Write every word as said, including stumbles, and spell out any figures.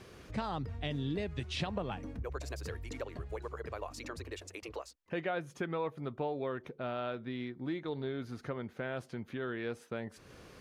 Come and live the Chumba life. No purchase necessary. V G W. Void where prohibited by law. See terms and conditions. eighteen plus. Hey guys, it's Tim Miller from The Bulwark. Uh, the legal news is coming fast and furious. Thanks